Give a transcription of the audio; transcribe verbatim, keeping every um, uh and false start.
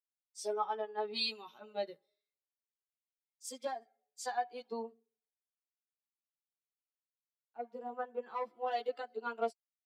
Sallallahu ala Nabi Muhammad. Sejak saat itu Abdurrahman bin Auf mulai dekat dengan Rasul.